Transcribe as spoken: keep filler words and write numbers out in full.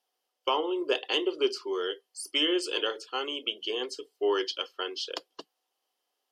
Following the end of the tour, Spears and Artani began to forge a friendship.